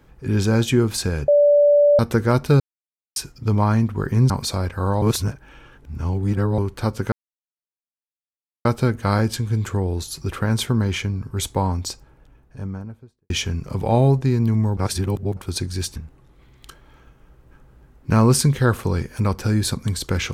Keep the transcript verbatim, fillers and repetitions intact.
It is as you have said. Tathagata, the mind where in and outside are all isn't it? No, we are Tathagata guides and controls the transformation, response, and manifestation of all the innumerable bodhis existing. Now listen carefully, and I'll tell you something special.